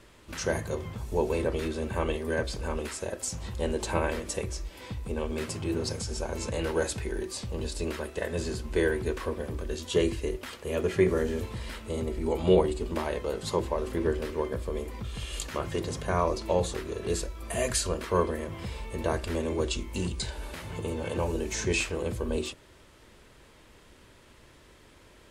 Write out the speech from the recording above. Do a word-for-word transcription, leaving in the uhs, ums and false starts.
track of what weight I'm using, how many reps and how many sets, and the time it takes, you know, me to do those exercises, and the rest periods, and just things like that. And it's just a very good program. But it's J Fit. They have the free version, and if you want more, you can buy it. But so far, the free version is working for me. MyFitnessPal is also good. It's an excellent program in documenting what you eat, you know, and all the nutritional information.